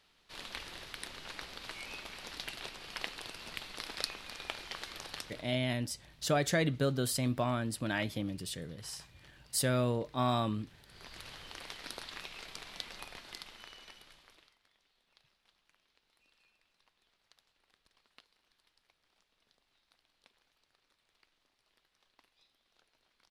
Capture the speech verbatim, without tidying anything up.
And so I tried to build those same bonds when I came into service. So, um,